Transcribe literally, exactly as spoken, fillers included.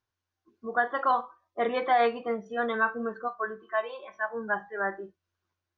Bukatzeko, errieta egiten zion emakumezko politikari ezagun gazte bati.